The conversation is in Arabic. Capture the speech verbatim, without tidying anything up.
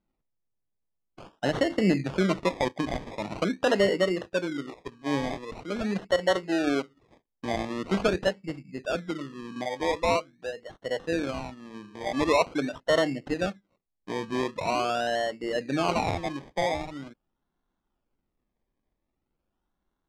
انا شايف ان الدخول مفتوح هيكون احسن، فلسه جاري يختار اللي بيحبوه، لازم نختار برضه يعني في شركات بتقدم الموضوع ده باحترافية، يعني بيعملوا اكل محترم كده وبيبقى بيقدموه على اعلى مستوى يعني.